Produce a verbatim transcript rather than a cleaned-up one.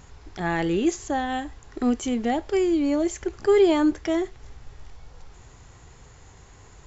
Алиса, у тебя появилась конкурентка.